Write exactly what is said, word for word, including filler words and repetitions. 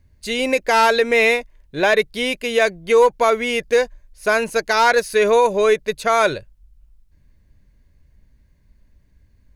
चीन कालमे लड़कीक यज्ञोपवीत संस्कार सेहो होइत छल।